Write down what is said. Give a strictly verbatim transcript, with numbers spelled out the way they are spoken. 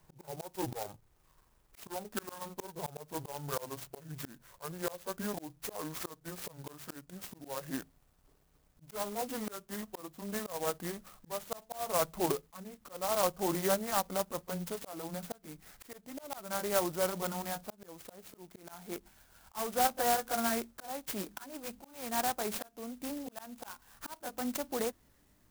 घामाचं दाम. श्रम केल्यानंतर घामाचं दाम मिळालंच पाहिजे आणि यासाठी रोजच्या आयुष्यातील संघर्ष येथे सुरू आहे. जालना जिल्ह्यातील परचुंडी गावातील बसप्पा राठोड आणि कला राठोड यांनी आपला प्रपंच चालवण्यासाठी शेतीला लागणारी अवजार बनवण्याचा व्यवसाय सुरू केला आहे. अवजार तयार करायची आणि विकून येणाऱ्या पैशातून तीन मुलांचा हा प्रपंच पुढे